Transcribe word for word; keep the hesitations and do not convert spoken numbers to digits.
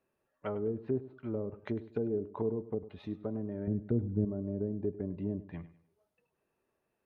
A veces, la orquesta y el coro participan en eventos de manera independiente.